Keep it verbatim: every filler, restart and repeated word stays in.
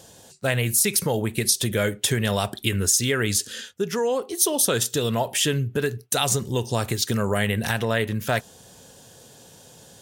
They need six more wickets to go two nil up in the series. The draw, it's also still an option, but it doesn't look like it's going to rain in Adelaide. In fact,